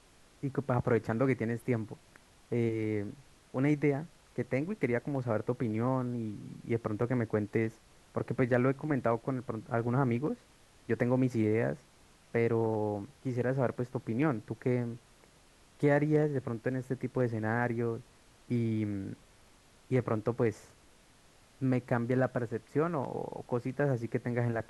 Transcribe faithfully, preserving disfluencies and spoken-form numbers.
Y que, pues aprovechando que tienes tiempo, eh, una idea que tengo y quería como saber tu opinión y, y de pronto que me cuentes, porque pues ya lo he comentado con el pron- algunos amigos, yo tengo mis ideas, pero quisiera saber pues tu opinión. ¿Tú qué, qué harías de pronto en este tipo de escenarios? Y, mm, y de pronto pues me cambia la percepción o, o cositas así que tengas en la